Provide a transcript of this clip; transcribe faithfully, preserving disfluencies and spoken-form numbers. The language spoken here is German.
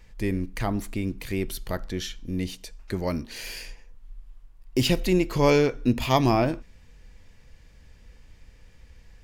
den Kampf gegen Krebs praktisch nicht gewonnen. Ich habe die Nicole ein paar Mal